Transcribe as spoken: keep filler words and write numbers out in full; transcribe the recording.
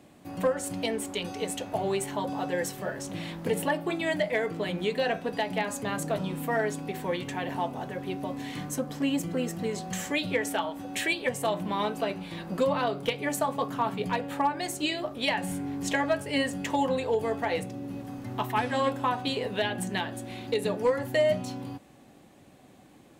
first instinct is to always help others first. But it's like when you're in the airplane, you gotta put that gas mask on you first before you try to help other people. So please, please, please treat yourself. Treat yourself, moms. Like, go out, get yourself a coffee. I promise you, yes, Starbucks is totally overpriced. A five dollar coffee, that's nuts. Is it worth it?